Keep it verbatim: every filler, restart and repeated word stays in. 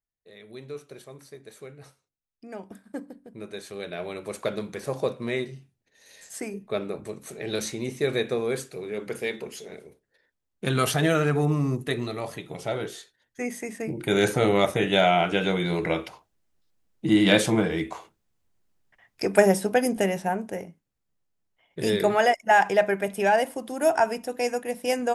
Eh, Windows trescientos once, ¿te suena? No. No te suena. Bueno, pues cuando empezó Hotmail, Sí. cuando pues, en los inicios de todo esto, yo empecé pues eh, en los años del boom tecnológico, ¿sabes? Sí, sí, sí. Que de eso hace ya, ya ha llovido un rato. Y a eso me dedico. Que pues es súper interesante. ¿Y cómo Eh, le- la, y la perspectiva de futuro, has visto que ha ido creciendo